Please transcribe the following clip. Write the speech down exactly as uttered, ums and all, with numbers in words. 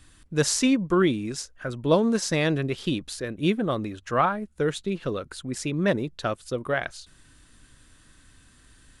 The sea breeze has blown the sand into heaps, and even on these dry, thirsty hillocks we see many tufts of grass.